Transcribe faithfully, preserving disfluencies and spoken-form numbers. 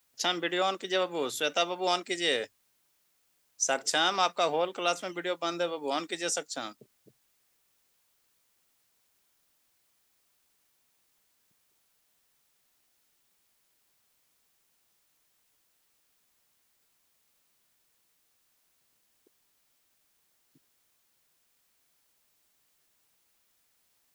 सक्षम video on कीजिए बाबू। श्वेता बाबू on कीजिए। सक्षम आपका होल क्लास में वीडियो बंद है बाबू, ऑन कीजिए सक्षम।